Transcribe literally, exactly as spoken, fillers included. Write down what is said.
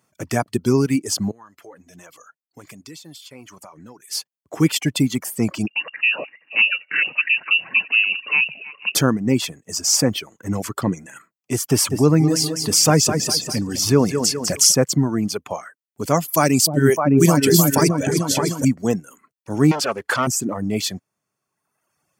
Adaptability is more important than ever. When conditions change without notice, quick strategic thinking determination is essential in overcoming them. It's this, this willingness, willingness, decisiveness, decisiveness, and resilience, resilience that sets Marines apart. With our fighting spirit, fighting, we don't fighting, just fight battles, we win them. Marines are the constant our nation